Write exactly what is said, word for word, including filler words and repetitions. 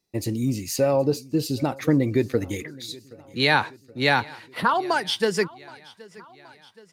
It's an easy sell. This this is not trending good for the Gators. Yeah, yeah. How much does it